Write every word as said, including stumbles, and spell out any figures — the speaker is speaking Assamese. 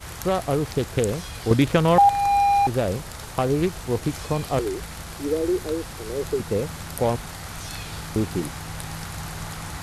আৰু শেষে অডিশ্যনৰ যায় শাৰীৰিক প্ৰশিক্ষণ আৰু তিৱাৰী আৰু খানৰ সৈতে কৰ্ম কৰিছিল।